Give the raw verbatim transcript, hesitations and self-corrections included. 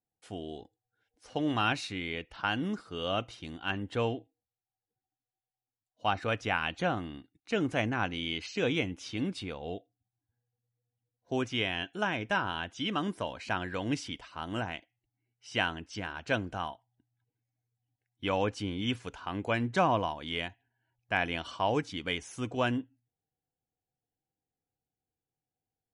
父匆马使弹劾平安州。话说贾政正在那里设宴请酒，忽见赖大急忙走上荣禧堂来，向贾政道：有锦衣府堂官赵老爷带领好几位司官。